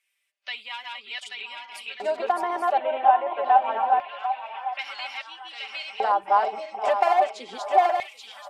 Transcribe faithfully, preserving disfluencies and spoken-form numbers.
प्रतियोगिता में हमारे पहले है